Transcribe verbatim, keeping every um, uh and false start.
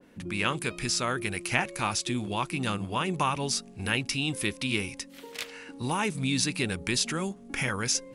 Bianca Pisarg in a cat costume walking on wine bottles, nineteen fifty-eight. Live music in a bistro, Paris,